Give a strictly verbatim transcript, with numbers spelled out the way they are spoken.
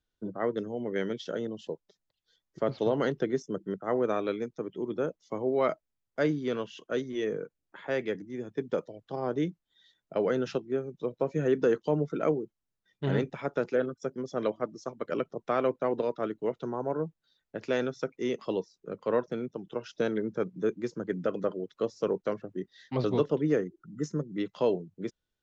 متعود ان هو ما بيعملش اي نشاط. اسمع. فطالما انت جسمك متعود على اللي انت بتقوله ده، فهو اي نش... اي حاجه جديده هتبدا تحطها عليه، او اي نشاط جديد هتبدا تحطها فيه، هيبدا يقاومه في الاول. يعني مم. انت حتى هتلاقي نفسك مثلا لو حد صاحبك قال لك طب تعالى وبتاع وضغط عليك ورحت معاه مره، هتلاقي نفسك ايه، خلاص قررت ان انت ما تروحش تاني، لان انت د- جسمك اتدغدغ وتكسر وبتاع مش عارف ايه. بس ده مظبوط. طبيعي، جسمك بيقاوم.